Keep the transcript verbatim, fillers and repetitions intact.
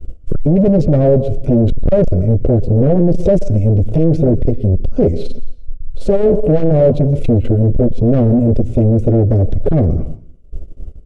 For even as knowledge of things present imports no necessity into things that are taking place, so foreknowledge of the future imports none into things that are about to come.